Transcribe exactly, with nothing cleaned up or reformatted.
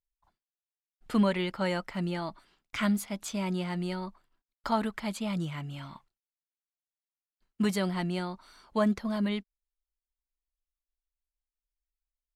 부모를 거역하며 감사치 아니하며 거룩하지 아니하며 무정하며 원통함을